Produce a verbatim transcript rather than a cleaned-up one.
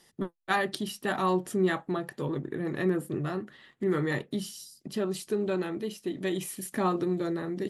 Belki işte altın yapmak da olabilir. Yani en azından bilmiyorum ya, iş çalıştığım dönemde işte ve işsiz kaldığım dönemde